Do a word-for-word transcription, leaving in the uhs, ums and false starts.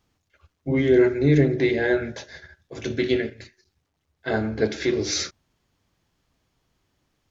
We're nearing the end of the beginning, and that feels